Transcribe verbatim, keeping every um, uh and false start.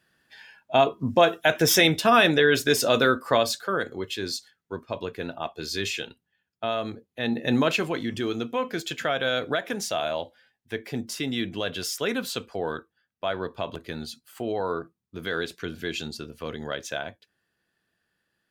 Uh, but at the same time, there is this other cross current, which is Republican opposition. Um, and, and much of what you do in the book is to try to reconcile the continued legislative support by Republicans for the various provisions of the Voting Rights Act